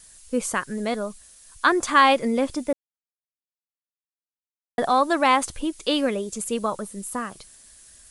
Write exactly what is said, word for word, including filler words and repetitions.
who sat in the middle, untied and lifted the while all the rest peeped eagerly to see what was inside.